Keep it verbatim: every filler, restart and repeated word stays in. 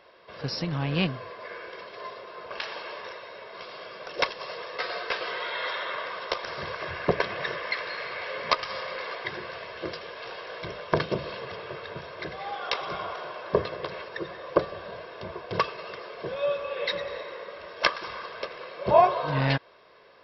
for Sing Hai Ying.